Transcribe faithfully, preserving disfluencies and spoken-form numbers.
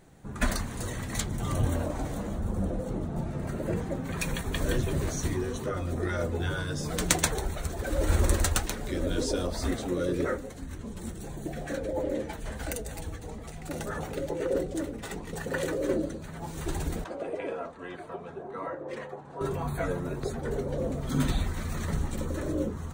As you can see, they're starting to grab nice, getting themselves situated. The head I breed from in the dark, one of my favorites.